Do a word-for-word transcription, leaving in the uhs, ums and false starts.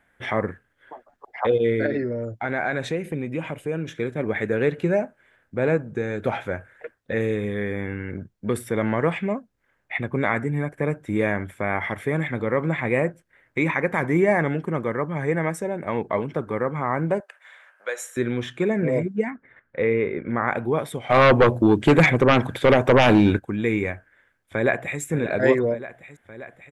الحر. إيه، ايوه. انا انا شايف ان دي حرفيا مشكلتها الوحيده، غير كده بلد آه، تحفه. إيه، بص لما رحنا احنا كنا قاعدين هناك ثلاث ايام، فحرفيا احنا جربنا حاجات، هي حاجات عاديه انا ممكن اجربها هنا مثلا، او او انت تجربها عندك. بس المشكله ان اه. هي إيه، مع اجواء صحابك وكده، احنا طبعا كنت طالع طبعا الكليه، فلا تحس ان الاجواء، ايوه.